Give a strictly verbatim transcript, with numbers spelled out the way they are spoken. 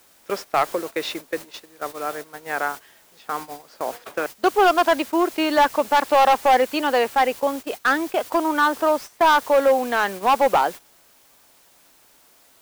ostacolo che ci impedisce di lavorare in maniera, diciamo, soft. Dopo l'ondata di furti, il comparto orafo aretino deve fare i conti anche con un altro ostacolo, un nuovo balzo.